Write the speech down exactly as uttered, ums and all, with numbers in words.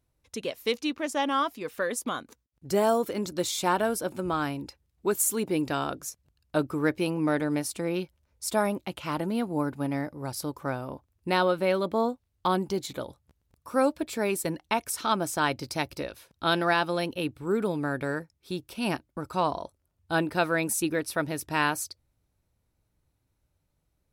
to get fifty percent off your first month. Delve into the shadows of the mind with Sleeping Dogs, a gripping murder mystery starring Academy Award winner Russell Crowe. Now available on digital. Crowe portrays an ex-homicide detective unraveling a brutal murder he can't recall, uncovering secrets from his past